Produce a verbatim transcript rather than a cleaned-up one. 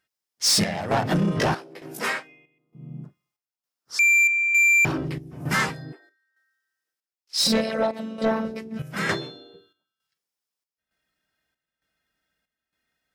Sarah and Duck. Sarah and Duck.